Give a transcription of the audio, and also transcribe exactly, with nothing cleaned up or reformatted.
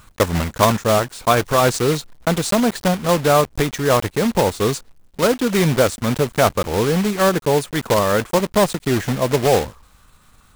Government contracts, high prices, and to some extent no doubt patriotic impulses led to the investment of capital in the articles required for the prosecution of the war.